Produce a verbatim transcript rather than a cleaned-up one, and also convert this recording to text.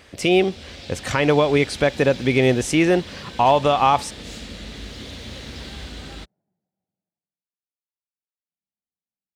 team. That's kind of what we expected at the beginning of the season. All the off